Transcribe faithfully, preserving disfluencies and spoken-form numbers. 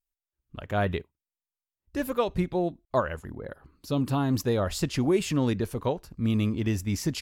like I do. Difficult people are everywhere. Sometimes they are situationally difficult, meaning it is the situation